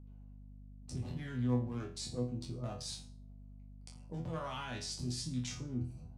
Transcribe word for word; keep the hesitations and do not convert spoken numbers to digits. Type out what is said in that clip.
to hear your word spoken to us. Open our eyes to see truth